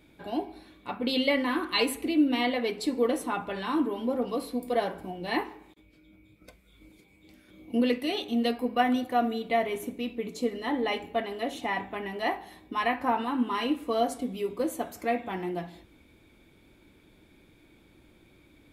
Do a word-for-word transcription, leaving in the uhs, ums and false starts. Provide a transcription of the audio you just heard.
இருக்கும். அப்படி இல்லைன்னா ஐஸ்கிரீம் மேலே வச்சு கூட சாப்பிட்லாம். ரொம்ப ரொம்ப சூப்பராக இருக்குங்க. உங்களுக்கு இந்த குபானிகா மீட்டா ரெசிபி பிடிச்சிருந்தா லைக் பண்ணுங்கள், ஷேர் பண்ணுங்கள். மறக்காமல் மை ஃபர்ஸ்ட் வியூக்கு சப்ஸ்கிரைப் பண்ணுங்கள்.